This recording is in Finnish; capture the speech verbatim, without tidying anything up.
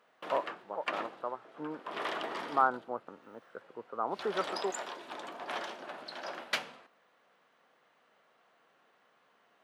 Oh, vastaanottava. Mm, mä en nyt muista, miksi sitä kutsutaan, mutta siis jos se tuu...